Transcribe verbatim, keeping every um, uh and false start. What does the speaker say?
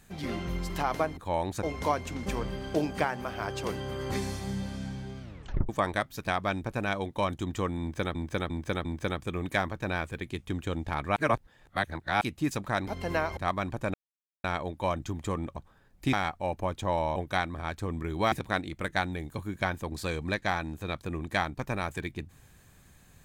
ยืนสถาบันขององค์กรชุมชนองค์การมหาชนผู้ฟังครับสถาบันพัฒนาองค์กรชุมชนสนับสนับสนับสนับสนุนการพัฒนาเศรษฐกิจชุมชนฐานรากบางกิจที่สำคัญพัฒนาสถาบันพัฒนาองค์กรชุมชนที่อพช.องค์การมหาชนหรือว่าสำคัญอีกประการหนึ่งก็คือการส่งเสริมและการสนับสนุนการพัฒนาเศรษฐกิจ